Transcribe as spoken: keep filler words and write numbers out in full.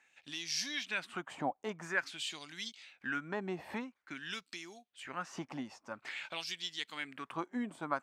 Les juges d'instruction exercent sur lui le même effet que l'E P O sur un cycliste. Alors je dis, il y a quand même d'autres unes ce matin.